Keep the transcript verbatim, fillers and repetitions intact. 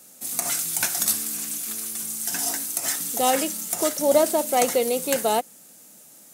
garlic को थोड़ा सा फ्राई करने के बाद